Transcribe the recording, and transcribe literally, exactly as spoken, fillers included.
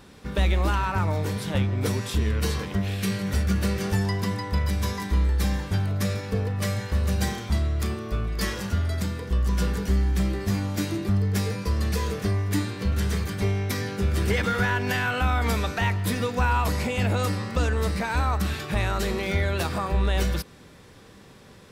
Begging loud, I don't take no charity. Yeah, but right now, Lord, with my back to the wall, can't help but recall how they nearly hung me.